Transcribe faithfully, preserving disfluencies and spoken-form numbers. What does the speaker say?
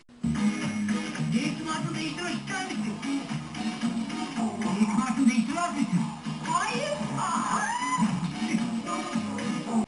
Değiştirmezsin, değiştirmek ister misin? Değiştirmezsin, değiştirmez misin? Hayır.